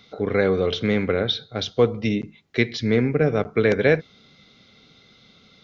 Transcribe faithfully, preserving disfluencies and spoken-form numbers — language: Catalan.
correu dels membres, es pot dir que ets membre de ple dret?